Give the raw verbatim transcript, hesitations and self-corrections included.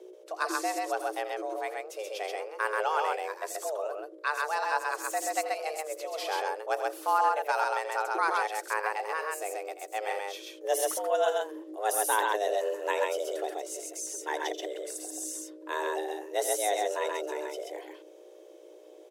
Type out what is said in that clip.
to assess whether improving teaching and learning at the school, as well as assisting the institution with further developmental projects and enhancing its image. The school was started in nineteen twenty-six by J P Eustace, and this year is the ninety-ninth year.